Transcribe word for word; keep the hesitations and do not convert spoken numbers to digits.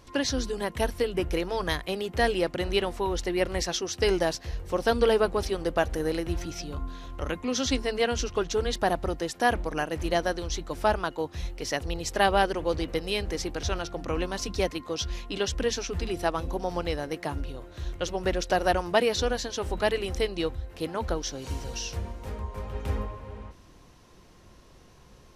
Presos de una cárcel de Cremona, en Italia, prendieron fuego este viernes a sus celdas, forzando la evacuación de parte del edificio. Los reclusos incendiaron sus colchones para protestar por la retirada de un psicofármaco que se administraba a drogodependientes y personas con problemas psiquiátricos y los presos utilizaban como moneda de cambio. Los bomberos tardaron varias horas en sofocar el incendio, que no causó heridos.